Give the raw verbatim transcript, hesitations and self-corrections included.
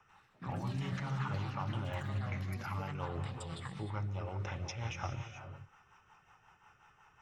我依家喺粉嶺裕泰路，附近有停車場